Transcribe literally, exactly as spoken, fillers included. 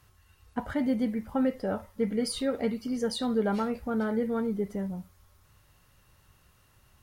Après des débuts prometteurs, des blessures et l'utilisation de la marijuana l'éloignent des terrains.